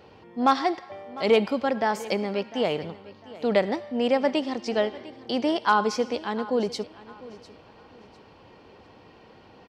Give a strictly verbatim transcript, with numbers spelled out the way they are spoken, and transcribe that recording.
മഹന്ത് രഘുബർ ദാസ് എന്ന വ്യക്തിയായിരുന്നു. തുടർന്ന് നിരവധി ഹർജികൾ ഇതേ ആവശ്യത്തെ അനുകൂലിച്ചു